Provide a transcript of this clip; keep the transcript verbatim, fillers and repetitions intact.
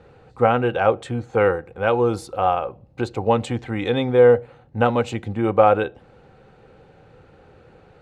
grounded out to third. And that was uh, just a one two three inning there. Not much you can do about it.